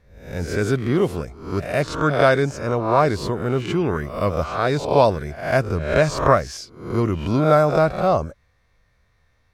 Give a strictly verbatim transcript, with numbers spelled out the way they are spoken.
and says it beautifully, with expert guidance and a wide assortment of jewelry of the highest quality at the best price. Go to Blue Nile dot com